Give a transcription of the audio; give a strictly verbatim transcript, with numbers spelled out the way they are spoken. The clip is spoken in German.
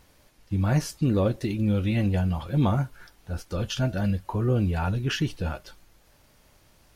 Die meisten Leute ignorieren ja noch immer, dass Deutschland eine koloniale Geschichte hat.